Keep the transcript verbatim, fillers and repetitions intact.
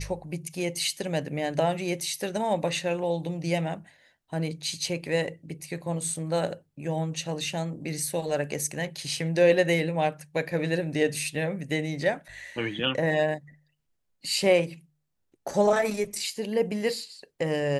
çok bitki yetiştirmedim. Yani daha önce yetiştirdim ama başarılı oldum diyemem. Hani çiçek ve bitki konusunda yoğun çalışan birisi olarak eskiden ki şimdi öyle değilim artık bakabilirim diye düşünüyorum. Bir deneyeceğim. Tabii canım. Ee, şey kolay yetiştirilebilir